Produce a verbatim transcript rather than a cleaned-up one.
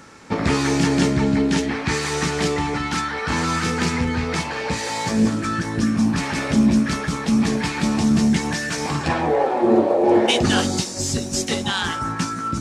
In nineteen sixty-nine,